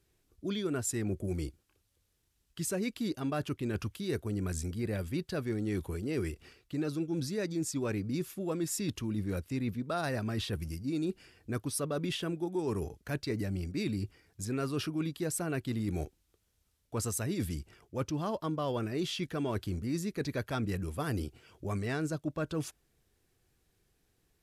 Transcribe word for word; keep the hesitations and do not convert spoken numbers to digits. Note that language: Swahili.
ulio na sehemu kumi. Kisa hiki ambacho kinatukia kwenye mazingira ya vita vya wenyewe kwa wenyewe kinazungumzia jinsi uharibifu wa misitu ulivyoathiri vibaya maisha vijijini na kusababisha mgogoro kati ya jamii mbili zinazoshughulikia sana kilimo. Kwa sasa hivi, watu hao ambao wanaishi kama wakimbizi katika kambi ya Dovani wameanza kupata ufu